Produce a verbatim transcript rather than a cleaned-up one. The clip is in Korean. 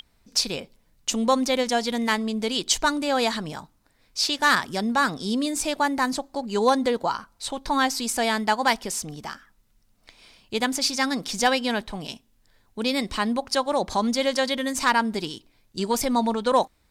칠 일 중범죄를 저지른 난민들이 추방되어야 하며 시가 연방 이민세관 단속국 요원들과 소통할 수 있어야 한다고 밝혔습니다. 에담스 시장은 기자회견을 통해 우리는 반복적으로 범죄를 저지르는 사람들이 이곳에 머무르도록